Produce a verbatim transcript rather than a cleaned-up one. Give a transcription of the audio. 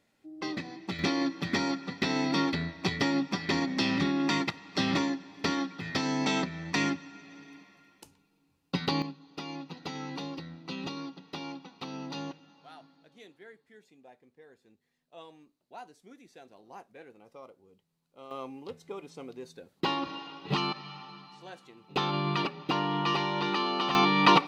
Very piercing by comparison. Um, wow, the smoothie sounds a lot better than I thought it would. Um, let's go to some of this stuff. Celestion.